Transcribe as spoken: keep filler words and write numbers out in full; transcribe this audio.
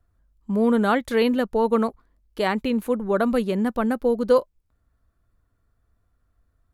மூணு நாள் ட்ரெயின்ல போகணும், கேண்டீன் ஃபுட் உடம்ப என்ன பண்ண போகுதோ?